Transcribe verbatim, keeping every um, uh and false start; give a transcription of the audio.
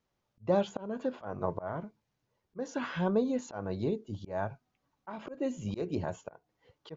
در صنعت فناور مثل همه صنایع دیگر افراد زیادی هستند که